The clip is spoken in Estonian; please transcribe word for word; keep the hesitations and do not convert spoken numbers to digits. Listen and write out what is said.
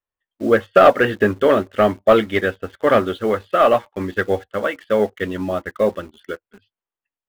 U S A president Donald Trump allkirjastas korralduse U S A lahkumise kohta Vaikse ookeani maade kaubandusleppest.